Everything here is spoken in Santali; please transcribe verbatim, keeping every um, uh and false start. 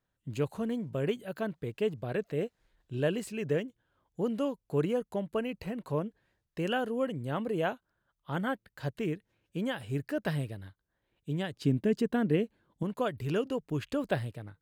ᱡᱚᱠᱷᱚᱱ ᱤᱧ ᱵᱟᱹᱲᱤᱡ ᱟᱠᱟᱱ ᱯᱮᱠᱮᱡᱽ ᱵᱟᱨᱮᱛᱮ ᱞᱟᱹᱞᱤᱥ ᱞᱤᱫᱟᱹᱧ ᱩᱱᱫᱚ ᱠᱩᱨᱤᱭᱟᱨ ᱠᱳᱢᱯᱟᱱᱤ ᱴᱷᱮᱱ ᱠᱷᱚᱱ ᱛᱮᱞᱟ ᱨᱩᱣᱟᱹᱲ ᱧᱟᱢ ᱨᱮᱭᱟᱜ ᱟᱱᱟᱴ ᱠᱷᱟᱹᱛᱤᱨ ᱤᱧᱟᱹᱜ ᱦᱤᱨᱠᱟᱹ ᱛᱟᱦᱮᱸ ᱠᱟᱱᱟ ᱾ ᱤᱧᱟᱹᱜ ᱪᱤᱱᱛᱟᱹ ᱪᱮᱛᱟᱱ ᱨᱮ ᱩᱱᱠᱩᱣᱟᱜ ᱰᱷᱤᱞᱟᱹᱣ ᱫᱚ ᱯᱩᱥᱴᱟᱹᱣ ᱛᱟᱦᱮᱸ ᱠᱟᱱᱟ ᱾